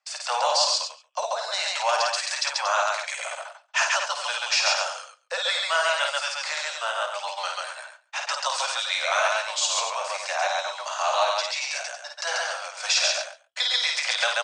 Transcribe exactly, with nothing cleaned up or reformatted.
تتواصل أو أنه يتواجد في تجمعات كبيرة. حتى الطفل المشاغب اللي ما ينفذ كل ما نطلب منه، حتى الطفل اللي يعاني من صعوبة في تعلم مهارات جديدة اتهم بالفشل. كل اللي يتكلم